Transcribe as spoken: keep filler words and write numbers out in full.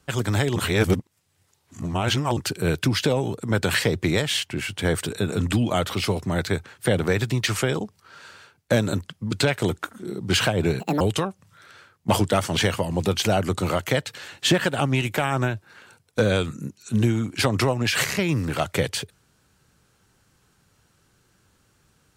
eigenlijk een hele gegeven, maar is een ander uh, toestel met een G P S. Dus het heeft een, een doel uitgezocht, maar het, uh, verder weet het niet zoveel. En een betrekkelijk uh, bescheiden motor. Maar goed, daarvan zeggen we allemaal, dat is duidelijk een raket. Zeggen de Amerikanen uh, nu, zo'n drone is geen raket.